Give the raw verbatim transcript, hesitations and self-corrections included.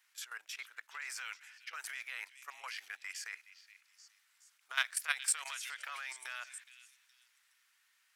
Editor-in-Chief of the Grey Zone, joins me again from Washington, D C Max, thanks so much for coming. Uh,